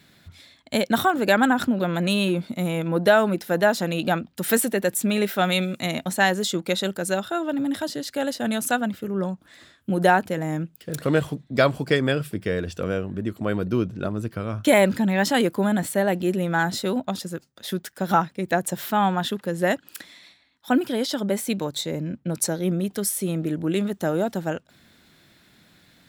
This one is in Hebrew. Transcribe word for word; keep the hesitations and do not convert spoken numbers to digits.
נכון, וגם אנחנו, גם אני מודה ומתוודה, שאני גם תופסת את עצמי לפעמים, עושה איזשהו כשל כזה או אחר, ואני מניחה שיש כאלה שאני עושה, ואני אפילו לא מודעת אליהם. כן, כל מיני, גם חוקי מרפי כאלה, שאתה אומר, בדיוק כמו עם הדוד, למה זה קרה? כן, כנראה שהיקום מנסה להגיד לי משהו, או שזה פשוט קרה, כי הייתה הצפה או משהו כזה. בכל מקרה, יש הרבה סיבות שנוצרים מיתוסים, בלבולים וטעויות, אבל